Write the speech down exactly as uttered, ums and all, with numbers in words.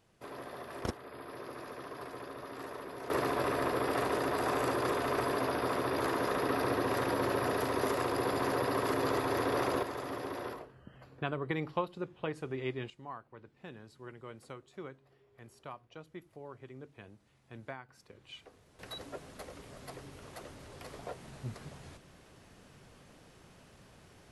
Now that we're getting close to the place of the eight inch mark where the pin is, we're going to go ahead and sew to it and stop just before hitting the pin and back stitch.